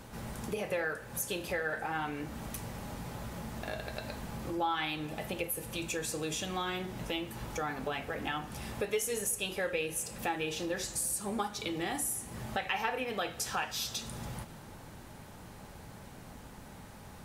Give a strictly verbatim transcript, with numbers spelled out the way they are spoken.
they have their skincare um, uh, line. I think it's the Future Solution line, I think. I'm drawing a blank right now. But this is a skincare-based foundation. There's so much in this. Like, I haven't even, like, touched